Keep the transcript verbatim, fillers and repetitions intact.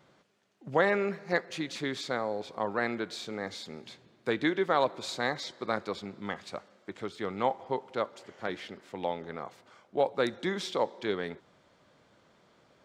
When Hep G two cells are rendered senescent, they do develop a C E S, but that doesn't matter because you're not hooked up to the patient for long enough. What they do stop doing